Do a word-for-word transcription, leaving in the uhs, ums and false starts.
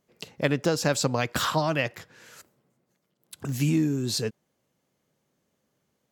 And it does have some iconic views. It